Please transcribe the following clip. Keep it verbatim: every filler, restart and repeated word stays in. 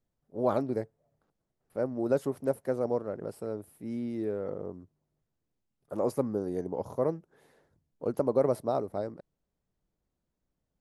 وهو عنده ده. فاهم؟ وده شفناه في كذا مرة. يعني مثلا في آم، انا اصلا م- يعني مؤخرا قلت اما اجرب اسمع له. فاهم؟